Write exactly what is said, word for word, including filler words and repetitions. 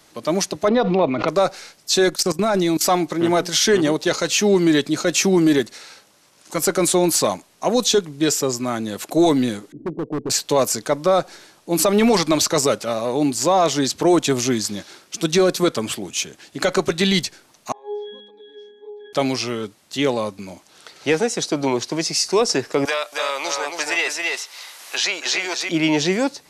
Потому что, понятно, ладно, когда человек в сознании, он сам принимает решение, вот я хочу умереть, не хочу умереть, в конце концов он сам. А вот человек без сознания, в коме, в какой-то ситуации, когда он сам не может нам сказать, а он за жизнь, против жизни, что делать в этом случае? И как определить, а там уже тело одно. Я, знаете, что думаю? Что в этих ситуациях, когда нужно определять, живет или не живет,